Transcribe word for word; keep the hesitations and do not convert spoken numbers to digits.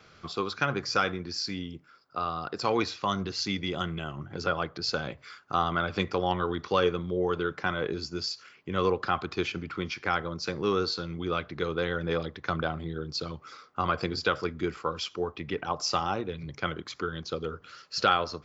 So it was kind of exciting to see. Uh, it's always fun to see the unknown, as I like to say. Um, and I think the longer we play, the more there kind of is this, you know, little competition between Chicago and Saint Louis, and we like to go there and they like to come down here. And so um, I think it's definitely good for our sport to get outside and kind of experience other styles of